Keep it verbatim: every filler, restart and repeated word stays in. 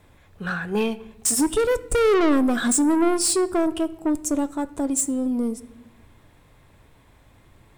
まあね、続けるっていうのはね、初めのいっしゅうかん結構辛かったりするんです。